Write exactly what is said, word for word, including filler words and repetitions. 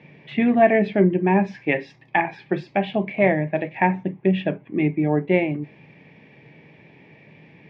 Two letters from Damascus ask for special care that a Catholic bishop may be ordained.